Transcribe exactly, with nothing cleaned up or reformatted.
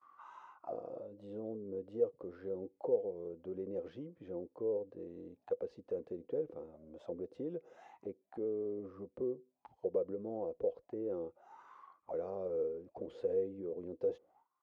Heu, disons de me dire que j'ai encore, heu, de l'énergie, j'ai encore des capacités intellectuelles, enfin, me semble-t-il et que je peux probablement apporter un voilà, heu, conseil, orientation.